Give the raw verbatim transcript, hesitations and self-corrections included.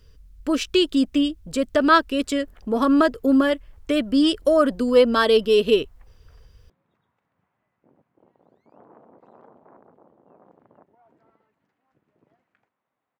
पुश्टी कीती जे धमाके च मोहम्मद उमर ते बीह् होर दुए मारे गे हे।